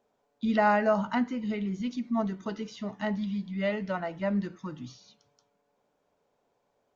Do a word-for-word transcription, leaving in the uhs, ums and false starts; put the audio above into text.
Il a alors intégré les équipements de protection individuelle dans la gamme de produits.